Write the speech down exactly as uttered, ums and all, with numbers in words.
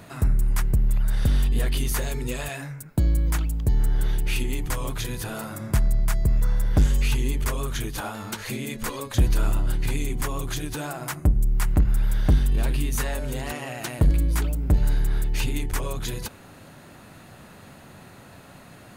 Jaki ze mnie hipokryta, hipokryta, hipokryta, hipokryta. Jaki ze mnie hipokryta.